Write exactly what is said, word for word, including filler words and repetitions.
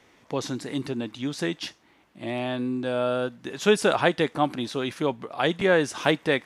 person's internet usage. And uh, so it's a high-tech company. So if your idea is high-tech,